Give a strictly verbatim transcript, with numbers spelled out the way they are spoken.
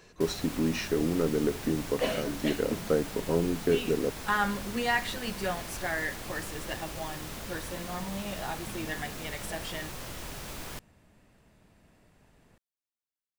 Costituisce una delle più importanti realtà economiche we, della um, we actually don't start courses that have one person normally. Obviously there might be an exception.